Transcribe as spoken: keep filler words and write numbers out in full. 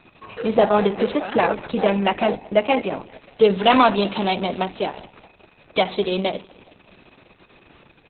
Nous avons de petites fleurs qui donnent l'occasion de vraiment bien connaître notre matière, d'acheter des notes.